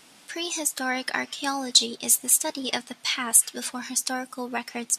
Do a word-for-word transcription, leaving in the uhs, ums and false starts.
Prehistoric archaeology is the study of the past before historical records